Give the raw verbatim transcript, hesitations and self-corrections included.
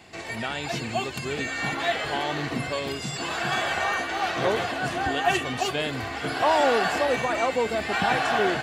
Nice, and he looked really calm and composed. Oh. Blitz from Sven. Oh, solid right elbow there for Peixley.